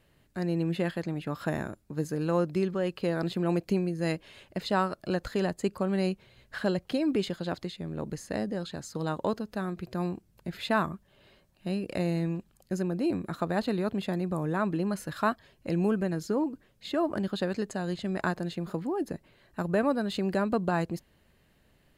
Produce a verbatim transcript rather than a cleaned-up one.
אני נמשכת למישהו אחר, וזה לא דיל ברייקר, אנשים לא מתים מזה, אפשר להתחיל להציג כל מיני חלקים בי שחשבתי שהם לא בסדר, שאסור להראות אותם, פתאום אפשר. Okay? זה מדהים, החוויה של להיות מי שאני בעולם, בלי מסכה, אל מול בן הזוג, שוב, אני חושבת לצערי שמעט אנשים חוו את זה. הרבה מאוד אנשים גם בבית,